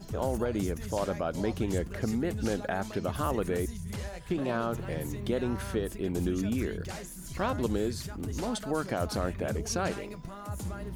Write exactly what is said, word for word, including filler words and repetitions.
already have thought about making a commitment after the holiday, working out and getting fit in the new year. Problem is, most workouts aren't that exciting.